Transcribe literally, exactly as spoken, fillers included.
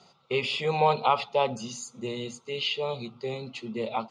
A few months after this, the station returned to the active.